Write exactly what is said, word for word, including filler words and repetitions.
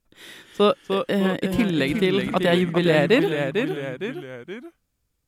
Så, så uh, i tillegg til at jeg jubilerer